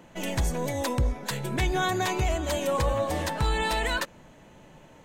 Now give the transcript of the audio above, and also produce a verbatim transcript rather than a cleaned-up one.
inzu imenywa na nyene yo